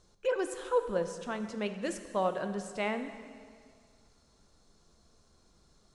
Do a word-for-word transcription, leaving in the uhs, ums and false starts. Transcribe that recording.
It was hopeless trying to make this Claude understand.